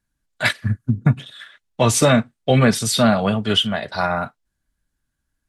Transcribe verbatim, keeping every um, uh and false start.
我算，我每次算我要不就是买它，